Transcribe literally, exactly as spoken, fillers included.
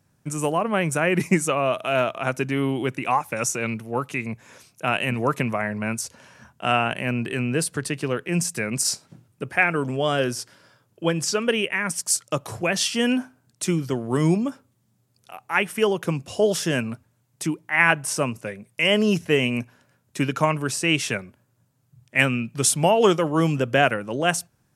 A lot of my anxieties uh, uh, have to do with the office and working uh, in work environments. Uh, and in this particular instance, the pattern was when somebody asks a question to the room, I feel a compulsion to add something, anything to the conversation. And the smaller the room, the better. The less